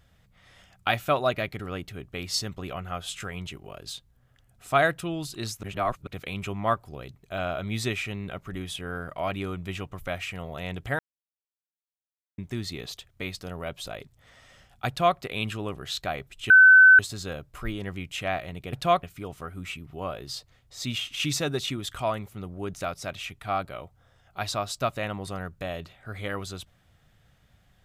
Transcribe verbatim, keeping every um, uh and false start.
I felt like I could relate to it based simply on how strange it was. Fire Tools is the of Angel Mark Lloyd, uh, a musician, a producer, audio and visual professional, and apparently enthusiast based on a website. I talked to Angel over Skype just as a pre-interview chat and to get a talk to feel for who she was. See, she said that she was calling from the woods outside of Chicago. I saw stuffed animals on her bed. Her hair was as